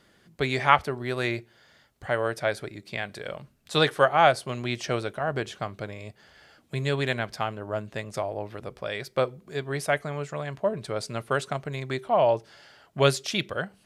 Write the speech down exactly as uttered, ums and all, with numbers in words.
But you have to really prioritize what you can do. So like for us, when we chose a garbage company, we knew we didn't have time to run things all over the place, but it, recycling was really important to us. And the first company we called was cheaper.